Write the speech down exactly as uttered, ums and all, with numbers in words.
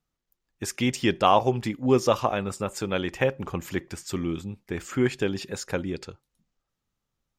Es geht hier darum, die Ursache eines Nationalitätenkonfliktes zu lösen, der fürchterlich eskalierte.